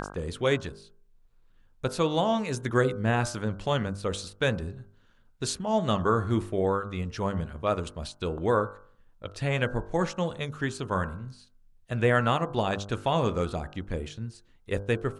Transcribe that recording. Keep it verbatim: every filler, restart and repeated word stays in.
day's wages. But so long as the great mass of employments are suspended, the small number who, for the enjoyment of others, must still work, obtain a proportional increase of earnings, and they are not obliged to follow those occupations if they prefer